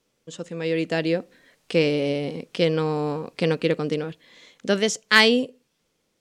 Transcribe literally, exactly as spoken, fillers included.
un socio mayoritario que, que, no, que no quiere continuar. Entonces, hay